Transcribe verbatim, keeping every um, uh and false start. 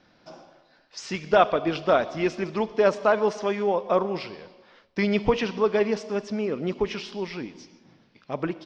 Всегда побеждать. Если вдруг ты оставил свое оружие, ты не хочешь благовествовать мир, не хочешь служить, облеки